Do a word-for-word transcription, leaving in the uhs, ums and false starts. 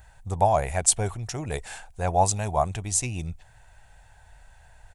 The boy had spoken truly. There was no one to be seen.